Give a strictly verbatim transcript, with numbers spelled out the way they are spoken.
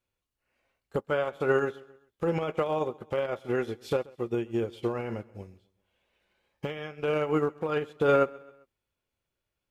capacitors, pretty much all the capacitors except for the uh, ceramic ones. And uh, we replaced uh,